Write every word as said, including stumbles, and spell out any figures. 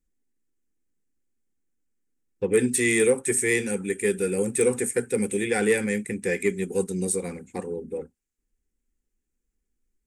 طب انتي رحتي فين قبل كده؟ لو انتي رحتي في حتة ما تقولي لي عليها، ما يمكن تعجبني بغض النظر عن الحر والبرد.